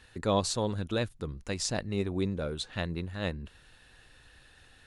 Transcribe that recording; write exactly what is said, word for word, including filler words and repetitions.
The garçon had left them. They sat near the windows, hand in hand.